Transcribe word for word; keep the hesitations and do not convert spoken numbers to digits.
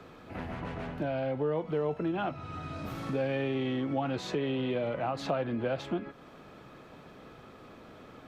Uh, we're, they're opening up. They want to see uh, outside investment.